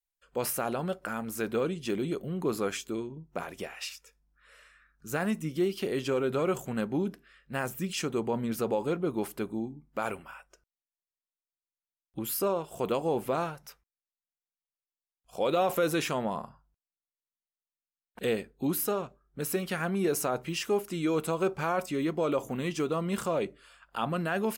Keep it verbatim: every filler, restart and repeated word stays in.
با سلام غمزه‌داری جلوی اون گذاشت و برگشت. زن دیگه‌ای که اجاره‌دار خونه بود نزدیک شد و با میرزا باقر به گفتگو بر اومد. اوستا خدا قوت. خداحافظ شما. اه اوستا، مثل این که همین یه ساعت پیش گفتی یه اتاق پرت یا یه بالاخونه جدا میخوای، اما نگفتی